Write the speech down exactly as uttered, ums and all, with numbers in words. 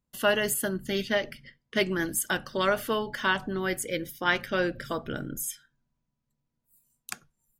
photosynthetic pigments are chlorophyll, carotenoids, and phycobilins.